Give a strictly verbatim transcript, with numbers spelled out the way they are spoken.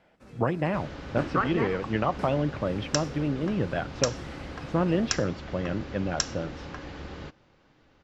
right now. That's the right beauty of it. You're not filing claims. You're not doing any of that. So it's not an insurance plan in that sense.